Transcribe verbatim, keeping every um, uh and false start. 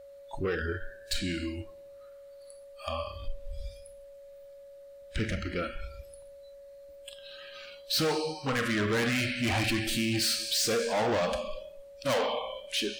where to um, pick up a gun. So whenever you're ready, you have your keys set all up. Oh, shit.